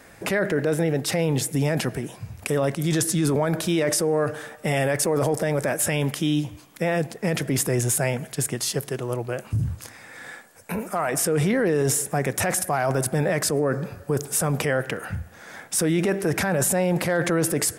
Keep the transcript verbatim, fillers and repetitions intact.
Character doesn't even change the entropy. Okay, like if you just use one key X O R and X O R the whole thing with that same key, and entropy stays the same. It just gets shifted a little bit. All right, so here is like a text file that's been X O R'd with some character. So you get the kind of same characteristics